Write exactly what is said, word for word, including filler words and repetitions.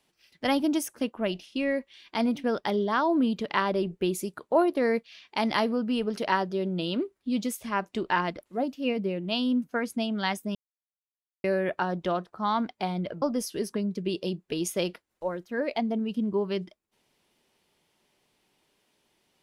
then I can just click right here and it will allow me to add a basic order, and I will be able to add their name. You just have to add right here their name, first name, last name, their uh, .com, and all this is going to be a basic order, and then we can go with